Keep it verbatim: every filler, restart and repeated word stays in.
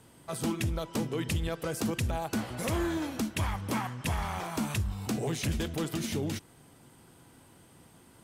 Gasolina tão doidinha pra escutar. Hum, pá, pá, pá. Hoje depois do show